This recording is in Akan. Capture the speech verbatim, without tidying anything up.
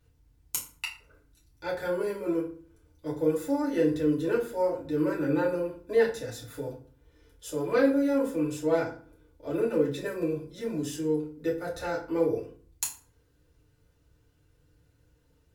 Akamai mu no, okonfo ye ntemgyinafo de ma nananom ne atiasefo. So man no yamfom so a ono na ogina mu yimusuo de pata ma wo.